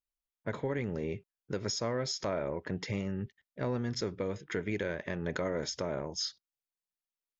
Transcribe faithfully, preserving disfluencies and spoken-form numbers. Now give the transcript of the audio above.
Accordingly, the Vesara style contained elements of both Dravida and Nagara styles.